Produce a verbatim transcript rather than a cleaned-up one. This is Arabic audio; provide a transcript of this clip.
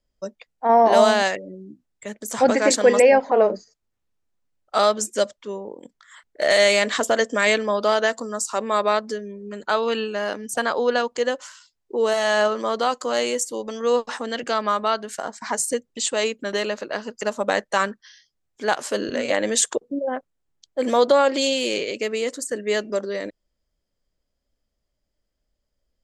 اه اللي اه، هو كانت مصاحبك مدة عشان الكلية مصلحة. وخلاص. اه بالظبط و... آه يعني حصلت معايا الموضوع ده، كنا اصحاب مع بعض من اول من سنة اولى وكده، و- والموضوع كويس وبنروح ونرجع مع بعض، ف- فحسيت بشوية ندالة في الاخر كده فبعدت عنه. لا في ال... مم. يعني مش كل الموضوع ليه ايجابيات وسلبيات برضو يعني.